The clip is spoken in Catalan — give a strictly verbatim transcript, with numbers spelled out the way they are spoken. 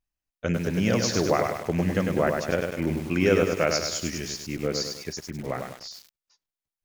Entenia el seu art com un llenguatge que l'omplia de frases suggestives i estimulants.